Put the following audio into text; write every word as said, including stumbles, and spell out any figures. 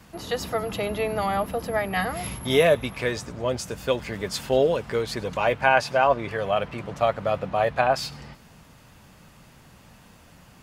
It's just from changing the oil filter right now? Yeah, because once the filter gets full, it goes through the bypass valve. You hear a lot of people talk about the bypass.